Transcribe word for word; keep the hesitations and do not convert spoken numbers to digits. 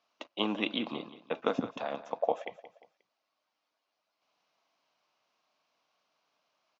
In the evening, the perfect time for coffee.